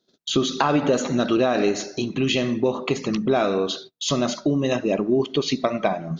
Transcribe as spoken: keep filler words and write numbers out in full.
Sus hábitats naturales incluyen bosques templados, zonas húmedas de arbustos y pantanos.